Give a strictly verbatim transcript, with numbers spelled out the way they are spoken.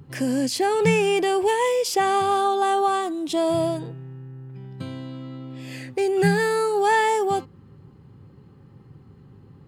渴求你的微笑来完整，你能为我